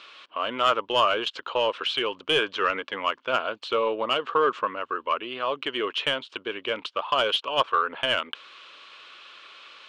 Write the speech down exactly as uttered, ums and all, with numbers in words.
I'm not obliged to call for sealed bids or anything like that, so when I've heard from everybody, I'll give you a chance to bid against the highest offer in hand.